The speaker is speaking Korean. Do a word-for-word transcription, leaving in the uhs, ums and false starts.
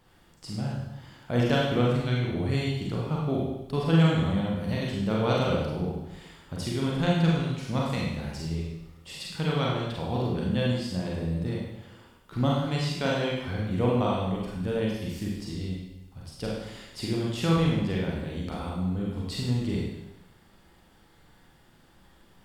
하지만 일단 그런 생각이 오해이기도 하고 또 설령 영향을 만약에 준다고 하더라도 지금은 사연자분은 중학생인데 아직 취직하려고 하면 적어도 몇 년이 지나야 되는데 그만큼의 시간을 과연 이런 마음으로 견뎌낼 수 있을지 진짜 지금은 취업이 문제가 아니라 이 마음을 고치는 게